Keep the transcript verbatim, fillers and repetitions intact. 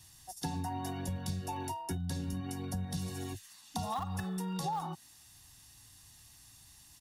Walk, walk.